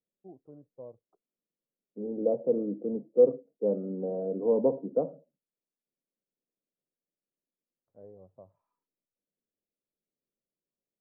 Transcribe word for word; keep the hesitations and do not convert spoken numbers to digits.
فوق توني ستارك. مين اللي قتل توني ستارك؟ كان آه، اللي هو باكي صح؟ ايوه صح.